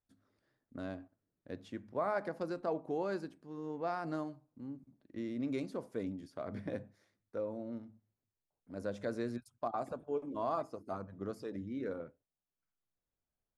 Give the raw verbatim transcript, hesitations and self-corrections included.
né? É tipo, ah, quer fazer tal coisa? Tipo, ah, não. Hum, E ninguém se ofende, sabe? Então, mas acho que às vezes isso passa por, nossa, sabe, grosseria.